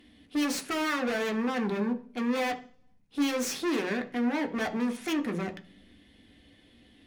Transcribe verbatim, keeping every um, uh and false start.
He is far away in London, and yet he is here and won't let me think of it.